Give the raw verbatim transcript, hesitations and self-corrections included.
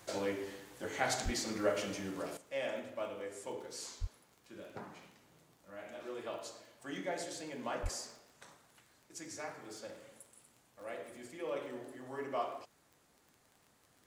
There has to be some direction to your breath. And, by the way, focus to that direction. All right, and that really helps. For you guys who sing in mics, it's exactly the same. All right, if you feel like you're, you're worried about